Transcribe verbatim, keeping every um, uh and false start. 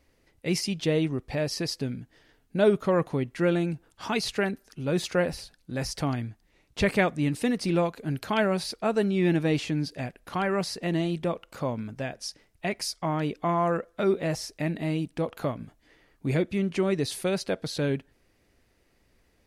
A C J Repair System. No coracoid drilling, high strength, low stress, less time. Check out the Infinity Lock and Kairos other new innovations at kairos n a dot com. That's X I R O S N A dot com. We hope you enjoy this first episode.